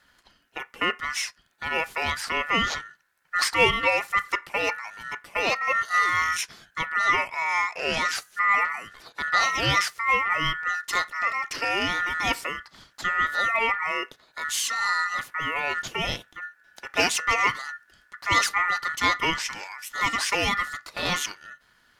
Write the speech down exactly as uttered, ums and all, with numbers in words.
The purpose of our Fox salvation. We started off with the problem, and the problem is that we are always failing, and not always failing, we take little time and effort to review our app and see if we are on track. The possibility, because we look at our stars, the other side of the chasm.